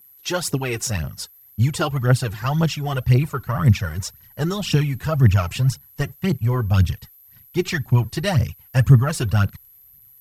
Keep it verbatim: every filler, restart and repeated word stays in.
Just the way it sounds. You tell Progressive how much you want to pay for car insurance, and they'll show you coverage options that fit your budget. Get your quote today at progressive dot com.